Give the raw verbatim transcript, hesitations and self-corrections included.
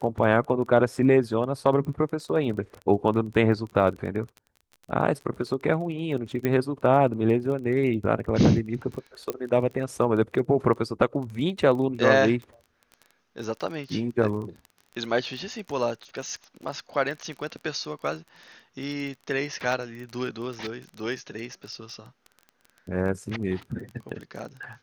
acompanhar quando o cara se lesiona, sobra pro professor ainda. Ou quando não tem resultado, entendeu? Ah, esse professor que é ruim, eu não tive resultado, me lesionei lá naquela academia que o professor não me dava atenção. Mas é porque, pô, o professor tá com vinte alunos de uma É, vez. exatamente. vinte É, alunos. Smart Fit é assim, pô, lá, fica umas quarenta, cinquenta pessoas quase. E três caras ali, duas, duas, dois, dois, três pessoas só. É assim mesmo. Complicado.